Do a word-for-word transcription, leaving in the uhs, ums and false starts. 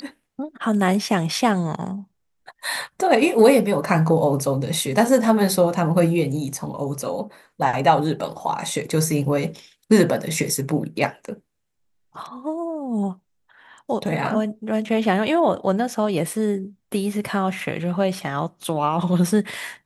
嗯，好难想象哦。对，因为我也没有看过欧洲的雪，但是他们说他们会愿意从欧洲来到日本滑雪，就是因为日本的雪是不一样的。哦，我对啊，完完全想象，因为我我那时候也是第一次看到雪，就会想要抓，或是